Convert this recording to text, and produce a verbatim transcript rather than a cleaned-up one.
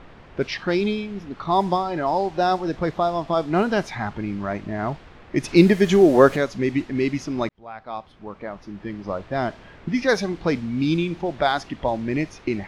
the trainings, the combine, and all of that where they play five on five, none of that's happening right now. It's individual workouts, maybe maybe some like Black Ops workouts and things like that. But these guys haven't played meaningful basketball minutes in